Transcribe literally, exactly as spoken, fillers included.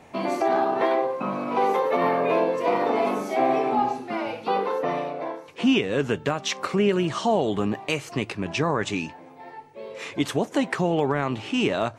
Here, the Dutch clearly hold an ethnic majority. It's what they call around here